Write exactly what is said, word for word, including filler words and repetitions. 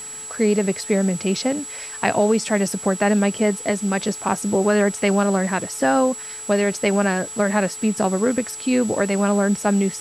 creative experimentation. I always try to support that in my kids as much as possible, whether it's they want to learn how to sew, whether it's they want to learn how to speed solve a Rubik's Cube, or they want to learn some new